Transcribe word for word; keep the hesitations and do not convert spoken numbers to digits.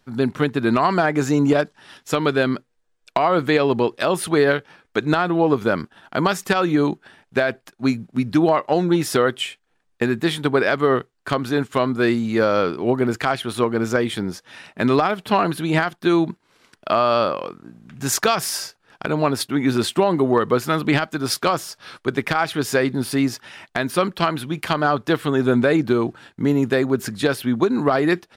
been printed in our magazine yet. Some of them are available elsewhere, but not all of them. I must tell you that we, we do our own research in addition to whatever comes in from the uh, organiz- kashrus organizations. And a lot of times we have to uh, discuss, I don't want to use a stronger word, but sometimes we have to discuss with the kashrus agencies, and sometimes we come out differently than they do, meaning they would suggest we wouldn't write it,